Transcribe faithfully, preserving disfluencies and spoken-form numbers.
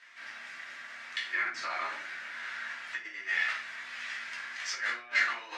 And uh, the psychological